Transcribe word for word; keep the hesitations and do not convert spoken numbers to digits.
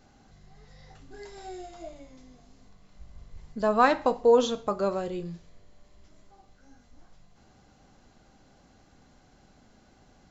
давай попозже поговорим